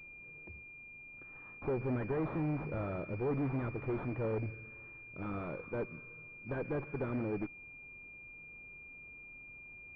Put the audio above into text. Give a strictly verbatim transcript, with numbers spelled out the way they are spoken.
So for migrations, uh, avoid using application code. Uh, that, that, that's predominantly